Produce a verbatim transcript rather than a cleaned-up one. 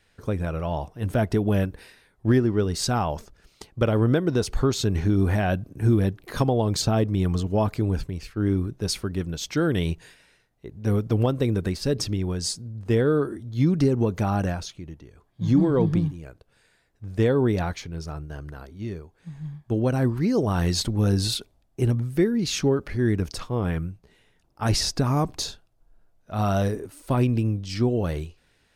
like that at all. In fact, it went really, really south. But I remember this person who had who had come alongside me and was walking with me through this forgiveness journey. The the one thing that they said to me was, "There, you did what God asked you to do. You mm-hmm. were obedient. Their reaction is on them, not you." Mm-hmm. But what I realized was, in a very short period of time, I stopped uh, finding joy